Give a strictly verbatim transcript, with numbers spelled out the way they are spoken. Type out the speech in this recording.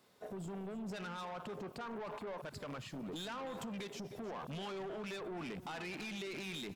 kuzungumza na hawa watoto tangu wakiwa katika mashule. Lao tungechukua moyo ule ule, ari ile ile,